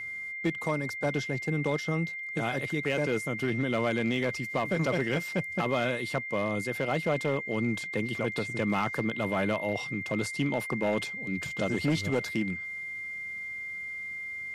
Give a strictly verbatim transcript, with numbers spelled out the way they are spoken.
Bitcoin-Experte schlechthin in Deutschland. Ja, Experte ist natürlich mittlerweile ein negativ behafteter Begriff, aber ich habe äh, sehr viel Reichweite und denke ich, ich mit der Marke mittlerweile auch ein tolles Team aufgebaut und dadurch das ist nicht übertrieben.